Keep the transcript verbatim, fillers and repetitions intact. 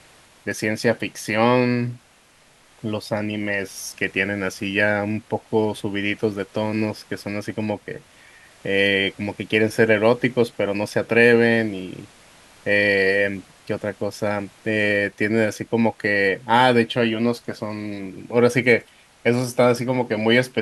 de ciencia ficción, los animes que tienen así ya un poco subiditos de tonos, que son así como que, eh, como que quieren ser eróticos, pero no se atreven y eh, ¿qué otra cosa? Eh, tienen así como que, ah, de hecho hay unos que son, ahora sí que esos están así como que muy específicos